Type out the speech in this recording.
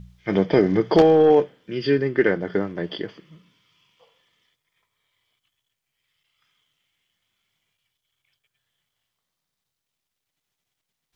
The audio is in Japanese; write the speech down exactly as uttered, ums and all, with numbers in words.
あの、多分向こうにじゅうねんぐらいはなくならない気がする。